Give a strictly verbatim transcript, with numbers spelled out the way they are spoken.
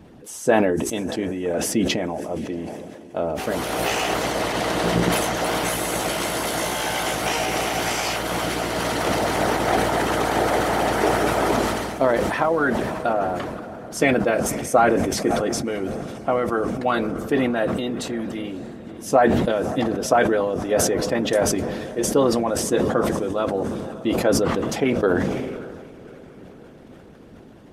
centered into the uh, C channel of the uh, frame. All right, Howard uh, sanded that side of the skid plate smooth. However, when fitting that into the side uh, into the side rail of the S C X ten chassis, it still doesn't want to sit perfectly level because of the taper